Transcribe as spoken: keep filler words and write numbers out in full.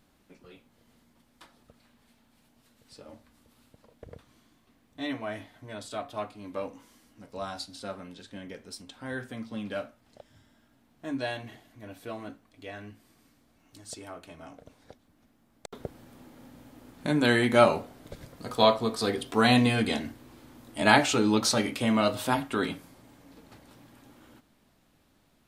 So, anyway, I'm going to stop talking about the glass and stuff. I'm just going to get this entire thing cleaned up. And then I'm going to film it again and see how it came out. And there you go. The clock looks like it's brand new again. It actually looks like it came out of the factory.